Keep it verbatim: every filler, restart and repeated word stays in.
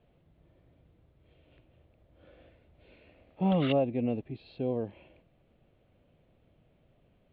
Oh, I'm glad to get another piece of silver.